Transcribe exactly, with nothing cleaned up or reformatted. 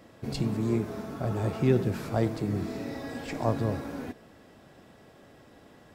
T V, and I hear the fighting each other.